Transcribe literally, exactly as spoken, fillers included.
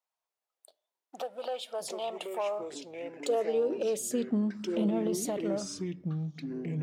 The village was named for W A Seton, an early settler.